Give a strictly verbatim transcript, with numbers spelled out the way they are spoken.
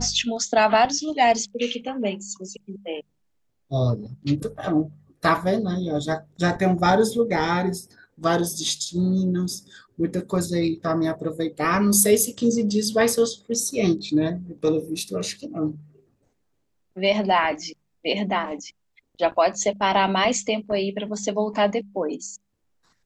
te mostrar vários lugares por aqui também, se você quiser. Olha, muito bom. Tá vendo aí, ó? Já, já tem vários lugares, vários destinos, muita coisa aí para me aproveitar. Não sei se quinze dias vai ser o suficiente, né? Pelo visto, eu acho que não. Verdade, verdade. Já pode separar mais tempo aí para você voltar depois.